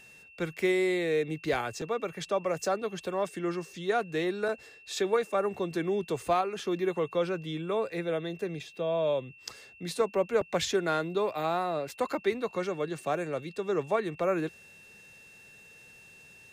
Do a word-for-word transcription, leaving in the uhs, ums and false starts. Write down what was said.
perché mi piace, poi perché sto abbracciando questa nuova filosofia del se vuoi fare un contenuto fallo, se vuoi dire qualcosa dillo, e veramente mi sto mi sto proprio appassionando a sto capendo cosa voglio fare nella vita, ovvero voglio imparare del